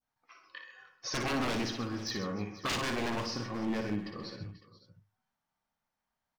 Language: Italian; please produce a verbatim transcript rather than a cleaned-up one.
Secondo le disposizioni proprie delle vostre famiglie religiose.